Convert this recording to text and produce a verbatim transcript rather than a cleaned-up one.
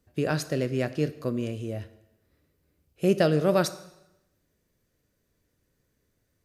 astelevia kirkkomiehiä. Heitä oli rovast